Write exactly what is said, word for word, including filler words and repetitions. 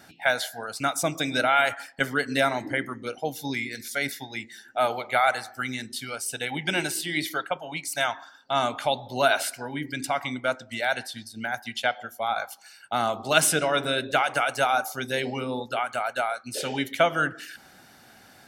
has for us. Not something that I have written down on paper, but hopefully and faithfully uh, what God is bringing to us today. We've been in a series for a couple weeks now uh, called Blessed, where we've been talking about the Beatitudes in Matthew chapter five. Uh, Blessed are the dot, dot, dot, for they will dot, dot, dot. And so we've covered